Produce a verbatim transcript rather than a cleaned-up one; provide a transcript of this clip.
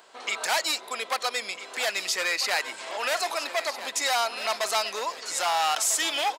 Hitaji kunipata mimi pia ni mshereheshaji. Unaweza ukanipata kupitia namba zangu za simu